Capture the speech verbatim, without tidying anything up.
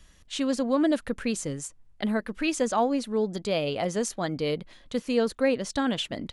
She was a woman of caprices, and her caprices always ruled the day, as this one did, to Theo's great astonishment.